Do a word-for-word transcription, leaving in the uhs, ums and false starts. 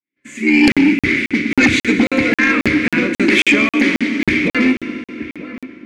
See, push the boat out, out to the shore.